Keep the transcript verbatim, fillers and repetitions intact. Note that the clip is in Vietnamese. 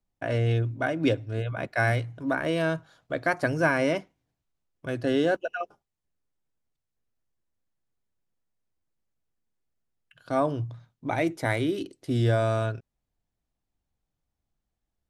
Tại bãi biển với bãi cái bãi ờ, bãi cát trắng dài ấy, mày thấy hấp dẫn không? Không, bãi cháy thì ờ,